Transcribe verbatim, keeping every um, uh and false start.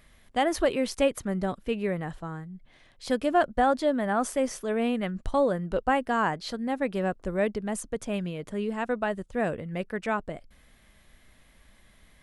That is what your statesmen don't figure enough on. She'll give up Belgium and Alsace-Lorraine and Poland, but by God, she'll never give up the road to Mesopotamia till you have her by the throat and make her drop it.